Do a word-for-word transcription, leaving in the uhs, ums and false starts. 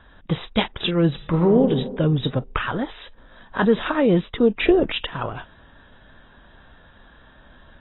The steps are as broad as those of a palace, and as high as to a church tower.